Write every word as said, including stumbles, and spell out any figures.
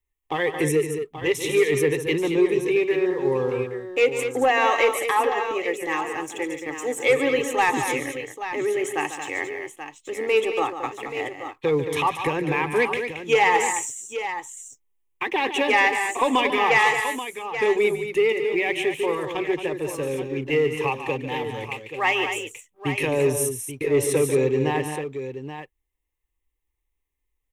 All right, is it, is it this year? Is it in the movie theater or? It's well, it's out of the theaters now. It's on streaming services. It released last year. It released last year. It was a major blockbuster hit. So Top Gun Maverick? Yes. Yes. I gotcha. Yes. Oh my god. Yes. Oh my god. So we did. We actually for our hundredth episode we did Top Gun Maverick. Right. Because it is so good, and that's so good, and that.